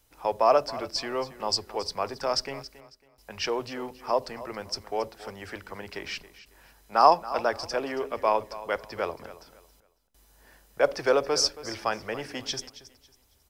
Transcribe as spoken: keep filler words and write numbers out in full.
how Bada two point zero now supports multitasking, and showed you how to implement support for near-field communication. Now I'd like to tell you about web development. Web developers will find many features